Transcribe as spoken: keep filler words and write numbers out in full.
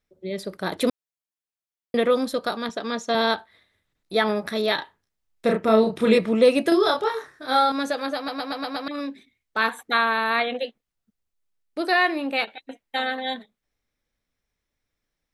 Dia suka, cuma cenderung suka masak-masak yang kayak berbau bule-bule gitu, apa? Eh, masak-masak mak- mak- mak- mak- mak- mak- pasta yang kayak bukan yang kayak pasta.